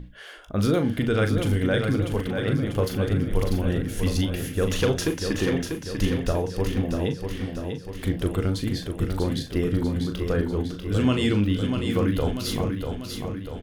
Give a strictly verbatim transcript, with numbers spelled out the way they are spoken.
En dus kun je dat eigenlijk vergelijken met een portemonnee. In plaats van dat in een portemonnee fysiek geld, geld zit, zit er een digitale portemonnee. Cryptocurrencies, bitcoins, ethereum, wat je wilt. Dat is een manier om die valuta op te slaan.